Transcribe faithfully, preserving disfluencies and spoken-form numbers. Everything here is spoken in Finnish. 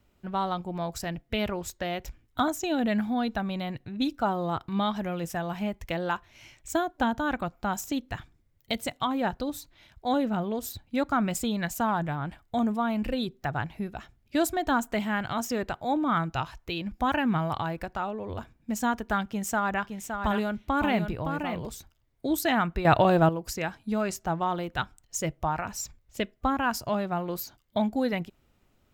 vallankumouksen perusteet. Asioiden hoitaminen vikalla mahdollisella hetkellä saattaa tarkoittaa sitä, että se ajatus, oivallus, joka me siinä saadaan, on vain riittävän hyvä. Jos me taas tehdään asioita omaan tahtiin paremmalla aikataululla, me saatetaankin saada, saada paljon parempi paljon oivallus. Useampia oivalluksia, joista valita se paras. Se paras oivallus on kuitenkin